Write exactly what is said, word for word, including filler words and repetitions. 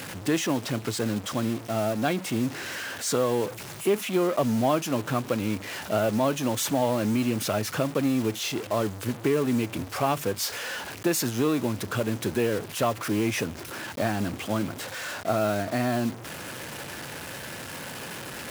additional ten percent in twenty nineteen. So if you're a marginal company, uh, marginal small and medium-sized company, which are barely making profits, this is really going to cut into their job creation and employment. Uh, and